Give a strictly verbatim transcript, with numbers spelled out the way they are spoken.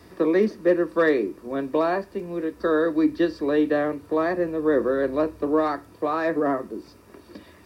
The least bit afraid. When blasting would occur, we'd just lay down flat in the river and let the rock fly around us.